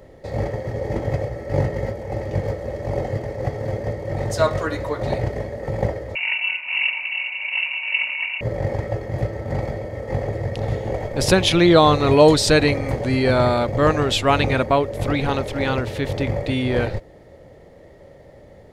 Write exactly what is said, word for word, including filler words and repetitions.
It's up pretty quickly. Essentially on a low setting, the uh, burner is running at about three hundred, three hundred fifty uh,